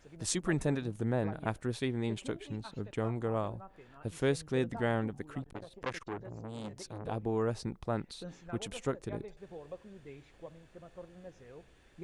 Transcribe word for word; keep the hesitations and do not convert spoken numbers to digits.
The superintendent of the men, after receiving the instructions of Joam Garral, had first cleared the ground of the creepers, brushwood, weeds, and arborescent plants which obstructed it.